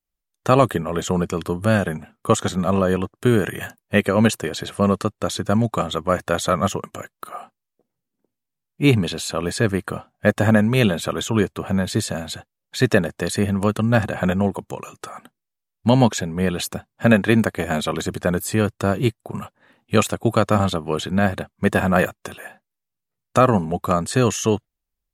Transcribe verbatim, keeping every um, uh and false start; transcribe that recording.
Talokin oli suunniteltu väärin, koska sen alla ei ollut pyöriä, eikä omistaja siis voinut ottaa sitä mukaansa vaihtaessaan asuinpaikkaa. Ihmisessä oli se vika, että hänen mielensä oli suljettu hänen sisäänsä, siten ettei siihen voitu nähdä hänen ulkopuoleltaan. Momoksen mielestä hänen rintakehänsä olisi pitänyt sijoittaa ikkuna, josta kuka tahansa voisi nähdä, mitä hän ajattelee. Tarun mukaan Zeus suuttui